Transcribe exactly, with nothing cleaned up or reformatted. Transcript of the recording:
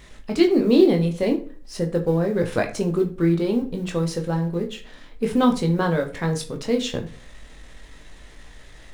"I didn't mean anything," said the boy, reflecting good breeding in choice of language, if not in manner of transportation.